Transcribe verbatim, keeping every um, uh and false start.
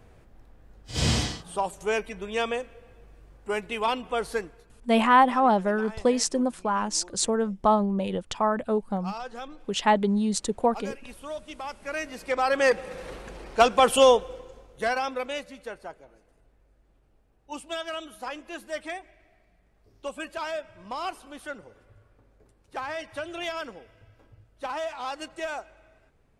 Software की दुनिया में twenty-one percent. They had, however, replaced in the flask a sort of bung made of tarred oakum, which had been used to cork it. उसमें अगर हम scientist देखें तो फिर चाहे मार्स मिशन हो, चाहे चंद्रयान हो, चाहे आदित्य